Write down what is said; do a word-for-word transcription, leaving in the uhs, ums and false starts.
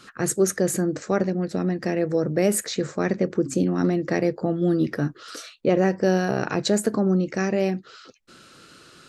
A spus că sunt foarte mulți oameni care vorbesc și foarte puțini oameni care comunică. Iar dacă această comunicare